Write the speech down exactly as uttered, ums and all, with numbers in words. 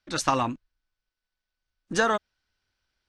একটা সালাম, যারা